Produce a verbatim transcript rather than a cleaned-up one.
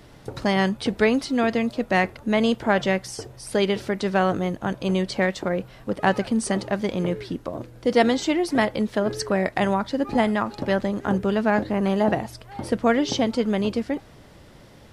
plan to bring to northern Quebec many projects slated for development on Innu territory without the consent of the Innu people. The demonstrators met in Phillips Square and walked to the Plein Nord building on Boulevard René Lévesque. Supporters chanted many different